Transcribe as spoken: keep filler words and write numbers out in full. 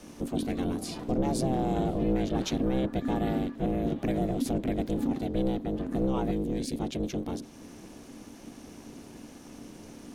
Am fost egalați. Urmează un meci la Cermei pe care uh, o să-l pregătim foarte bine pentru că nu avem voie să facem niciun pas.